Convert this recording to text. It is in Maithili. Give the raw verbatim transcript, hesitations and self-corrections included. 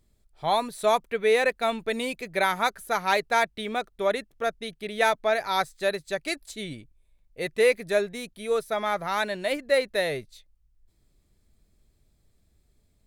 हम सॉफ्टवेयर कम्पनीक ग्राहक सहायता टीमक त्वरित प्रतिक्रिया पर आश्चर्यचकित छी। एतेक जल्दी कियो समाधान नहि दैत अछि!